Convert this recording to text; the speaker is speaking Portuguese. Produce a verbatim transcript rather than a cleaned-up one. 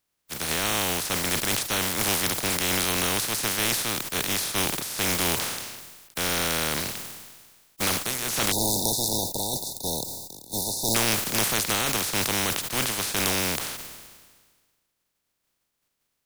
vida real, sabe? Independente de estar envolvido com games ou não, se você vê isso, isso sendo... Uh, na, sabe, na prática, você não, não faz nada, você não toma uma atitude, você não...